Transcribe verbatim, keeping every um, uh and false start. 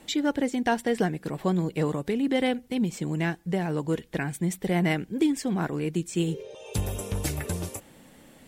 și vă prezint astăzi la microfonul Europe Libere emisiunea Dialoguri Transnistrene din sumarul ediției.